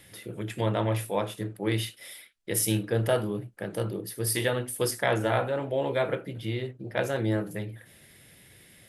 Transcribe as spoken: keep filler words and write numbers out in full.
Eu vou te mandar umas fotos depois. E assim, encantador, encantador. Se você já não fosse casado, era um bom lugar para pedir em casamento, hein?